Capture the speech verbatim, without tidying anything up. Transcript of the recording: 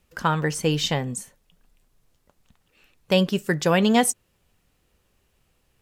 conversations. Thank you for joining us.